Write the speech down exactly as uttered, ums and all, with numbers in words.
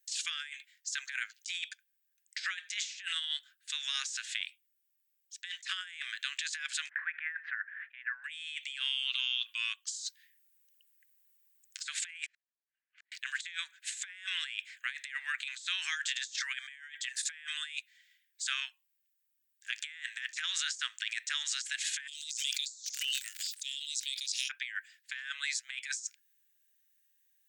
Let's find some kind of deep, traditional philosophy. Spend time. Don't just have some quick answer. You need to read the old, old books. So faith. Number two, family, right? They are working so hard to destroy marriage and family. So, again, that tells us something. It tells us that families make us stronger. Families make us happier. Families make us